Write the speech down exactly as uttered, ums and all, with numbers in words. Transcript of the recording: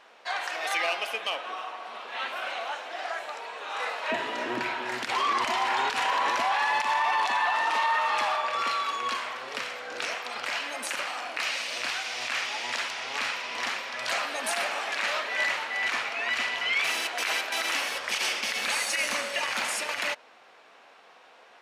Сега има след малко.